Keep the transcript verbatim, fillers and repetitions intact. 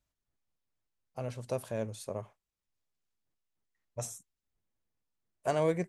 انا شفتها في خياله الصراحه. بس انا وجهة